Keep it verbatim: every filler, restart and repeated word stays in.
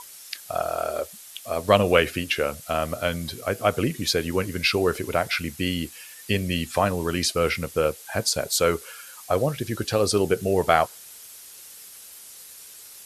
uh, a runaway feature. Um, and I, I believe you said you weren't even sure if it would actually be in the final release version of the headset. So I wondered if you could tell us a little bit more about